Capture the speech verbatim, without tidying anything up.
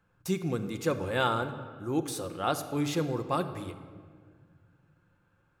अर्थीक मंदीच्या भंयान लोक सर्रास पयशे मोडपाक भिये